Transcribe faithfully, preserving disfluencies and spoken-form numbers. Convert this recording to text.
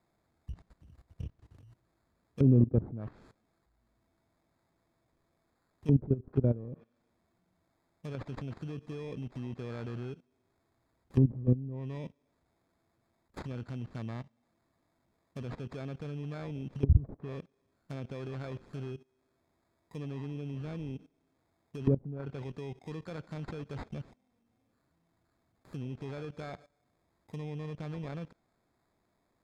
お祈りいたします。天地を作られ、私たちのすべてを導いておられる全知全能の父なる神様、私たちはあなたの御前にひれ伏してあなたを礼拝するこの恵みの御座に呼び集められたことを心から感謝いたします。罪に汚れたこの者のためにあなた